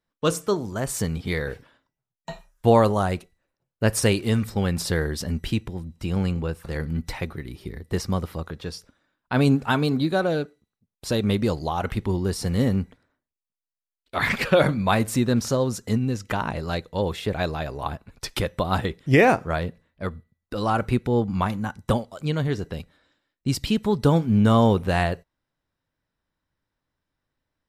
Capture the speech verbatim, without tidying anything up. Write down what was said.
What's the lesson here for, like, let's say influencers and people dealing with their integrity here? This motherfucker just, I mean, I mean, you gotta say maybe a lot of people who listen in are, might see themselves in this guy. Like, oh shit, I lie a lot to get by. Yeah. Right? Or a lot of people might not, don't, you know, here's the thing. These people don't know that